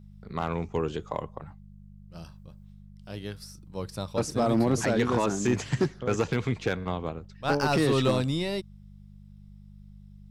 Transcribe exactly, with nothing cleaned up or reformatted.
من رو اون پروژه کار کنم. به به. اگه واکسن خواستید برای ما رو اگه خواستید بذاریم اون کنار براتون. من عضلانیه